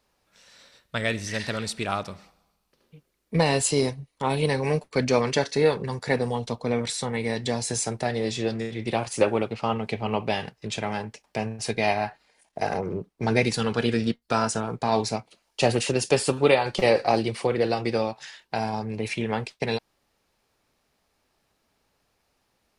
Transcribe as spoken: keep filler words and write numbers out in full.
Magari si sente meno ispirato. Beh, sì, alla fine comunque è giovane. Certo, io non credo molto a quelle persone che già a sessanta anni decidono di ritirarsi da quello che fanno e che fanno bene, sinceramente. Penso che ehm, magari sono periodi di pausa, pausa. Cioè, succede spesso pure anche all'infuori dell'ambito ehm, dei film, anche